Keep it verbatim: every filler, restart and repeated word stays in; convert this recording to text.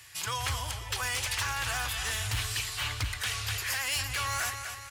No way out of this.